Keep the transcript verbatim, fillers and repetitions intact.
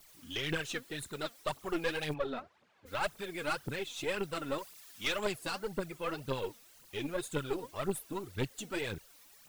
Leadership తీసుకున్న తప్పుడు నిర్ణయం వల్ల రాత్రికి రాత్రే షేరు ధరలో ఇరవై శాతం తగ్గిపోవడంతో ఇన్వెస్టర్లు అరుస్తూ రెచ్చిపోయారు.